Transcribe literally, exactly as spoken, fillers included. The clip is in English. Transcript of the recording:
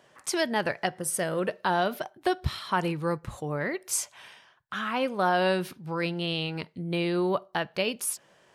to another episode of the Potty Report. I love bringing new updates